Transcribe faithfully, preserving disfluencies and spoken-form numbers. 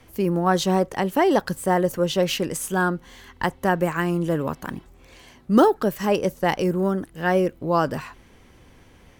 في مواجهة الفيلق الثالث وجيش الإسلام التابعين للوطني. موقف هيئة الثائرون غير واضح،